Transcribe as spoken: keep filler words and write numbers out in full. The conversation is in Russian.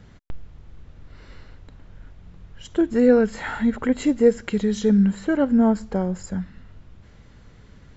что делать и включи детский режим но все равно остался